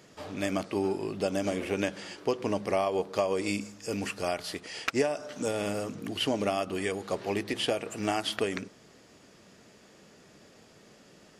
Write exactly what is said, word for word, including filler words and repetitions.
Nema tu da nemaju žene potpuno pravo kao i muškarci. Ja e, u svom radu, evo kao političar, nastojim